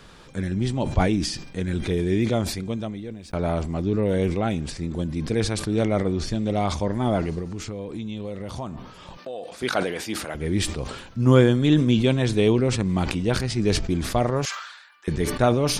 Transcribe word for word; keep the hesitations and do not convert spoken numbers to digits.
en el mismo país en el que dedican cincuenta millones a las Maduro Airlines, cincuenta y tres a estudiar la reducción de la jornada que propuso Íñigo Errejón, o, fíjate qué cifra que he visto, nueve mil millones de euros en maquillajes y despilfarros detectados